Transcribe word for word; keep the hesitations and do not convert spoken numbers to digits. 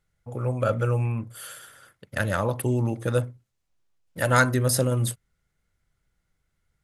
كلهم بقابلهم يعني على طول وكده. يعني عندي مثلا